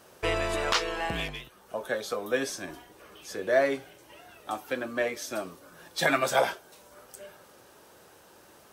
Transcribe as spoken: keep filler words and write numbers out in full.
Okay, so listen. Today, I'm finna make some chana masala.